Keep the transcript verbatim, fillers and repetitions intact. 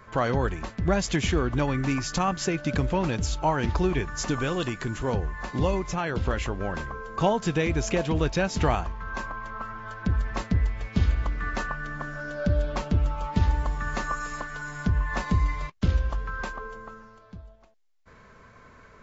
priority. Rest assured knowing these top safety components are included: stability control, low tire pressure warning. Call today to schedule a test drive.